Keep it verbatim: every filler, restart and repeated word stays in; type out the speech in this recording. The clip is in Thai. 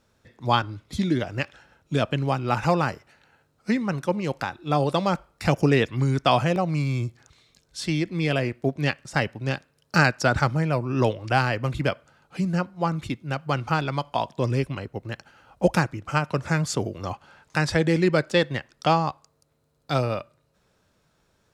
วันที่เหลือเนี่ยเหลือเป็นวันละเท่าไหร่เฮ้ยมันก็มีโอกาสเราต้องมาแคลคูลเลตมือต่อให้เรามีชีทมีอะไรปุ๊บเนี่ยใส่ปุ๊บเนี่ยอาจจะทำให้เราหลงได้บางทีแบบเฮ้ยนับวันผิดนับวันพลาดแล้วมากรอกตัวเลขใหม่ปุ๊บเนี่ยโอกาสผิดพลาดค่อนข้างสูงเนาะการใช้ daily budget เนี่ยก็เอ่อ